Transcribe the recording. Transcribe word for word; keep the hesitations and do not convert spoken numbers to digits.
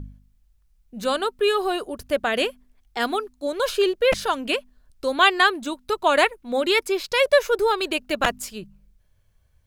জনপ্রিয় হয়ে উঠতে পারে এমন কোনও শিল্পীর সঙ্গে তোমার নাম যুক্ত করার মরিয়া চেষ্টাই তো শুধু আমি দেখতে পাচ্ছি।